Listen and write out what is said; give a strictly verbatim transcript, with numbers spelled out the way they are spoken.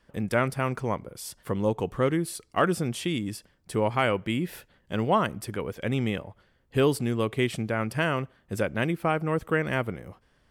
in downtown Columbus. From local produce, artisan cheese, to Ohio beef, and wine to go with any meal. Hill's new location downtown is at ninety-five North Grant Avenue.